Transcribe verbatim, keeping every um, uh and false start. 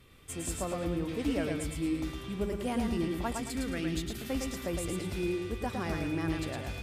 Following your video interview, you will again be invited to arrange a face-to-face interview with the hiring manager.